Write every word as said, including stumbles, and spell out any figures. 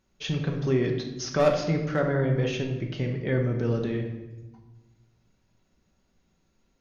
Mission complete. Scott's new primary mission became air mobility.